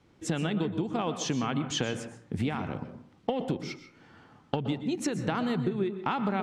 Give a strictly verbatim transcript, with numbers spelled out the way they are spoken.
obiecanego ducha otrzymali przez wiarę. Otóż obietnice dane były Abrahamowi